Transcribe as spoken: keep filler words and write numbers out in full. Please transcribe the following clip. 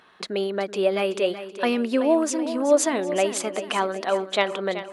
"Me, my dear lady, I am yours and yours only," said the gallant old gentleman.